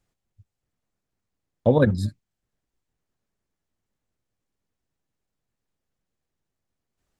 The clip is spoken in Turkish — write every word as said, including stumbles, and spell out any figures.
Ama c-